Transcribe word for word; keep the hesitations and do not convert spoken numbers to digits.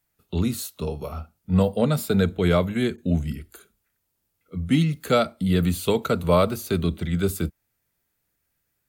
listova, no ona se ne pojavljuje uvijek. Biljka je visoka dvadeset do trideset